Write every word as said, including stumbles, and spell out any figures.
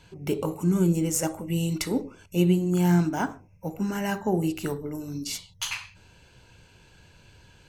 de okunoonyereza ku bintu ebinnyamba okumalako wiiki obulungi.